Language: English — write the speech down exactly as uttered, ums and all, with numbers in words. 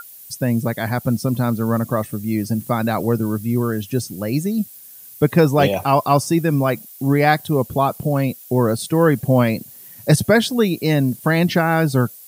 things. Like I happen sometimes to run across reviews and find out where the reviewer is just lazy because like yeah. I'll, I'll see them like react to a plot point or a story point, especially in franchise or